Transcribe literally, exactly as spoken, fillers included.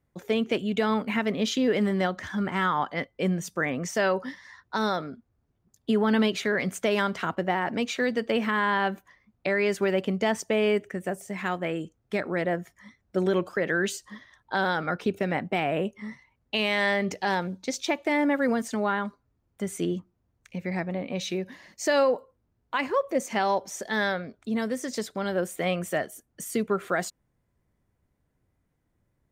think that you don't have an issue, and then they'll come out in the spring. So um, you want to make sure and stay on top of that. Make sure that they have areas where they can dust bathe, because that's how they get rid of the little critters um, or keep them at bay. And um, just check them every once in a while to see if you're having an issue. So I hope this helps. Um, you know, this is just one of those things that's super frustrating.